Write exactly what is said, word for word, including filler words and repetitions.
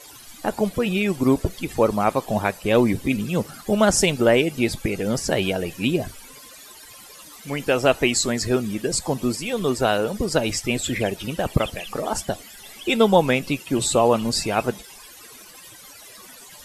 Acompanhei o grupo que formava com Raquel e o filhinho uma assembleia de esperança e alegria. Muitas afeições reunidas conduziam-nos a ambos a extenso jardim da própria crosta, e no momento em que o sol anunciava